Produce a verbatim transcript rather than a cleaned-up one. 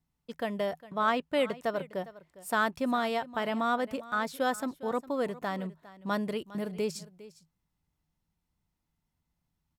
കണ്ട് വായ്പയെടുത്തവർക്ക് സാധ്യമായ പരമാവധി ആശ്വാസം ഉറപ്പുവരുത്താനും മന്ത്രി നിർദ്ദേശിച്ചു.